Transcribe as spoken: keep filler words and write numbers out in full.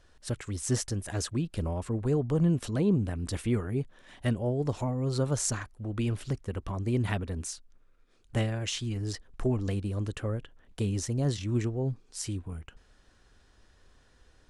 Such resistance as we can offer will but inflame them to fury, and all the horrors of a sack will be inflicted upon the inhabitants. There she is, poor lady on the turret, gazing as usual seaward.